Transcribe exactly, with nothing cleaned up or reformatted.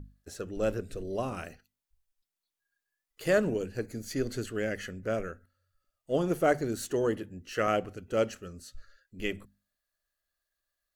This had led him to lie. Kenwood had concealed his reaction better. Only the fact that his story didn't jibe with the Dutchman's gave